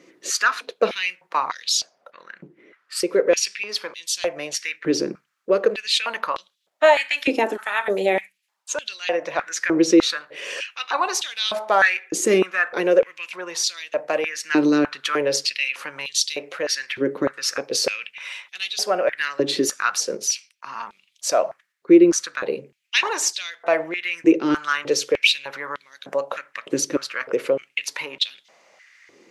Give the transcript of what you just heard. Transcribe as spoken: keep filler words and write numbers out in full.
Stuffed Behind Bars, colon. Secret recipes from inside Maine State Prison. Welcome to the show, Nicole. Hi, thank you, Catherine, for having me here. So delighted to have this conversation. Um, I want to start off by saying that I know that we're both really sorry that Buddy is not allowed to join us today from Maine State Prison to record this episode. And I just want to acknowledge his absence. Um, so, greetings to Buddy. I want to start by reading the online description of your remarkable cookbook. This comes directly from its page on